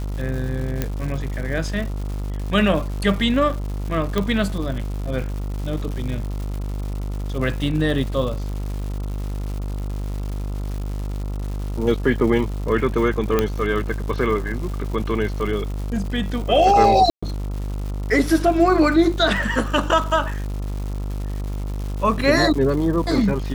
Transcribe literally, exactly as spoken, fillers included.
Eh, bueno, si cargase. Bueno, ¿qué opino? Bueno, ¿qué opinas tú, Dani? A ver, dame tu opinión sobre Tinder y todas. Es pay to win. Ahorita te voy a contar una historia. Ahorita que pase lo de Facebook, te cuento una historia de... Es pay to... ¡Oh! ¡Esta está muy bonita! Ok. Me da, me da miedo pensar si